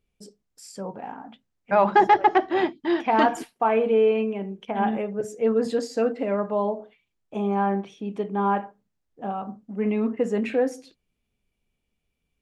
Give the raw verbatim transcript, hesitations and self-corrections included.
so bad. It oh, like cats fighting and cat. Mm-hmm. It was it was just so terrible, and he did not um, renew his interest